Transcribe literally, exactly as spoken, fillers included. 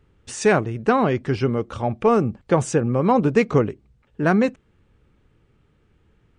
serre les dents et que je me cramponne quand c'est le moment de décoller. La méthode